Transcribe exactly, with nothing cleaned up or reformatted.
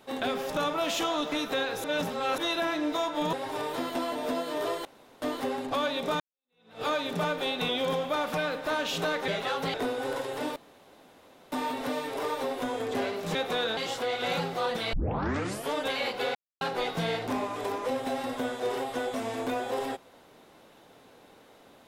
افتبر شوتی تسمز بیرنگ و بو آی ببینین آی ببینی و وفه تشتک